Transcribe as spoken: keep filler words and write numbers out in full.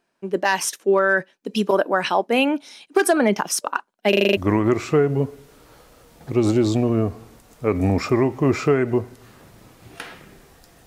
the best for the people that we're helping, it puts them in a tough spot. Like, Грувер шайбу разрезную, одну широкую шайбу.